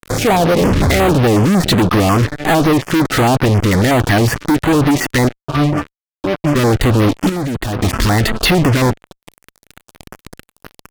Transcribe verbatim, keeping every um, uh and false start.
flowering, and they used to be grown as a fruit crop in the Americas before we spent time with a relatively easy type of plant to develop